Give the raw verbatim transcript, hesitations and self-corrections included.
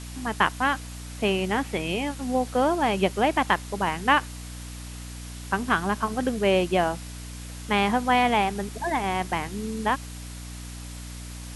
mà tập á thì nó sẽ vô cớ và giật lấy bài tập của bạn đó. Cẩn thận là không có đừng về giờ. Mà hôm qua là mình nhớ là bạn đó